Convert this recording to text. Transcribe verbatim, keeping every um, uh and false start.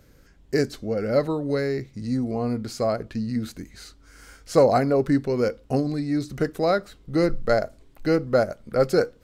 It's whatever way you want to decide to use these. So I know people that only use the pick flags. Good, bad, good, bad. That's it.